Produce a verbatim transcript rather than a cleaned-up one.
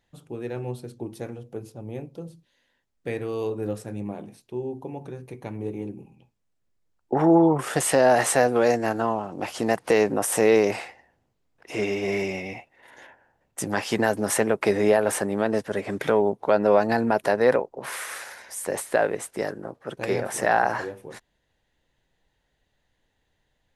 pudiéramos escuchar los pensamientos, pero de los animales. ¿Tú cómo crees que cambiaría el mundo? Uf, esa, esa es buena, ¿no? Imagínate, no sé, eh, te imaginas, no sé lo que dirían los animales, por ejemplo, cuando van al matadero, uf, está, está bestial, ¿no? Porque, Estaría o fuerte, sea, estaría fuerte.